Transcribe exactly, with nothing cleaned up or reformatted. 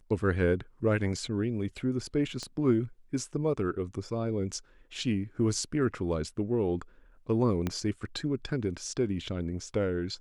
Overhead, riding serenely through the spacious blue, is the mother of the silence, she who has spiritualized the world, alone save for two attendant steady shining stars.